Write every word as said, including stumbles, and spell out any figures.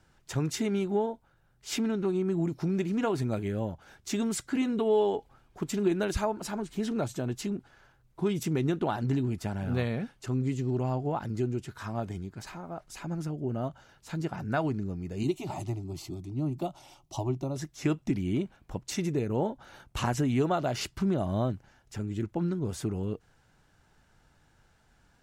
정치의 힘이고 시민운동의 힘이 우리 국민들의 힘이라고 생각해요. 지금 스크린도 고치는 거 옛날에 사업, 사업 계속 났었잖아요. 지금 거의 지금 몇 년 동안 안 들리고 있잖아요. 네. 정규직으로 하고 안전조치가 강화되니까 사, 사망사고나 산재가 안 나고 있는 겁니다. 이렇게 가야 되는 것이거든요. 그러니까 법을 떠나서 기업들이 법 취지대로 봐서 위험하다 싶으면 정규직을 뽑는 것으로